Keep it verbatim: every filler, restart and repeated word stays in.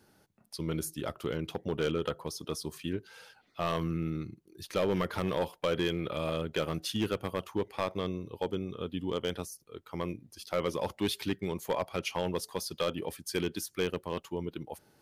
zumindest die aktuellen Top-Modelle, da kostet das so viel. Ähm, ich glaube, man kann auch bei den äh, Garantie-Reparaturpartnern, Robin, äh, die du erwähnt hast, äh, kann man sich teilweise auch durchklicken und vorab halt schauen, was kostet da die offizielle Display-Reparatur mit dem